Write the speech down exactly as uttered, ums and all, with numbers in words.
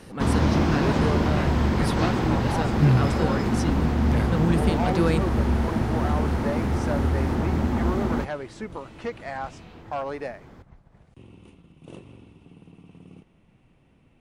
My son is uh, his wife and all this stuff. Mm-hmm. I was there to see the movie film I'm doing. twenty-four hours a day, seven days a week. And remember to have a super kick-ass Harley day.